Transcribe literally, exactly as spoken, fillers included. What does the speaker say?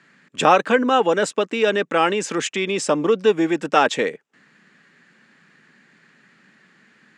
ઝારખંડમાં વનસ્પતિ અને પ્રાણીસૃષ્ટિની સમૃદ્ધ વિવિધતા છે.